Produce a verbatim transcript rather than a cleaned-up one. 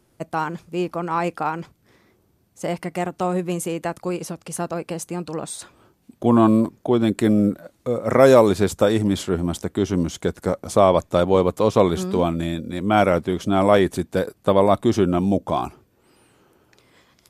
viikon aikaan. Se ehkä kertoo hyvin siitä, että kuinka isot kisat oikeasti on tulossa. Kun on kuitenkin rajallisesta ihmisryhmästä kysymys, ketkä saavat tai voivat osallistua, mm. niin, niin määräytyykö nämä lajit sitten tavallaan kysynnän mukaan?